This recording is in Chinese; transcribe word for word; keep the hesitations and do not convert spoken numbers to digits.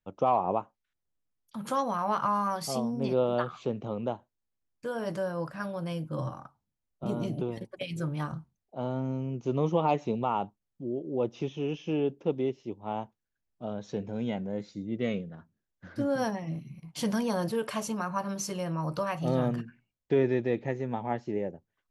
呃抓娃娃，哦，抓娃娃啊，哦，那新年个档，沈腾的，对对，我看过那个，你你嗯，你觉得这对，部电影怎么样？嗯，只能说还行吧。我我其实是特别喜欢，呃，沈腾演的喜剧电影的。对，沈腾演的就是开心麻花他们系列嘛，我都还挺喜欢看。嗯，对对对，开心麻花系列的。